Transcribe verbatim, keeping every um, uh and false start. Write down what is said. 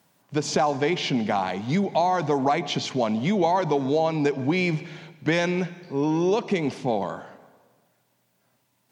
the salvation guy. You are the righteous one. You are the one that we've been looking for.